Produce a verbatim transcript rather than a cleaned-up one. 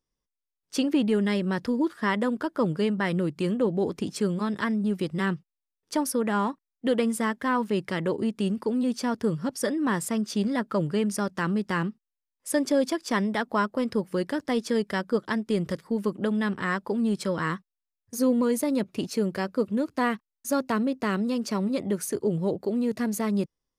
Chính vì điều này mà thu hút khá đông các cổng game bài nổi tiếng đổ bộ thị trường ngon ăn như Việt Nam. Trong số đó, được đánh giá cao về cả độ uy tín cũng như trao thưởng hấp dẫn mà Xanh chín là cổng game do tám mươi tám. Sân chơi chắc chắn đã quá quen thuộc với các tay chơi cá cược ăn tiền thật khu vực Đông Nam Á cũng như châu Á. Dù mới gia nhập thị trường cá cược nước ta, do tám mươi tám nhanh chóng nhận được sự ủng hộ cũng như tham gia nhiệt